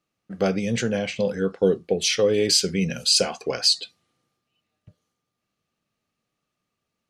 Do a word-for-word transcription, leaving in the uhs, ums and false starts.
By the international airport Bolshoye Savino, southwest.